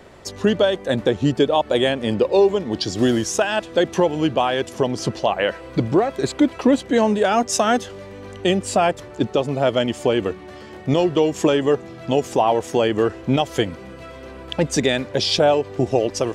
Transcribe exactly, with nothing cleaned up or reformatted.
It's pre-baked and they heat it up again in the oven, which is really sad. They probably buy it from a supplier. The bread is good crispy on the outside. Inside, it doesn't have any flavor. No dough flavor, no flour flavor, nothing. It's again a shell who holds everything.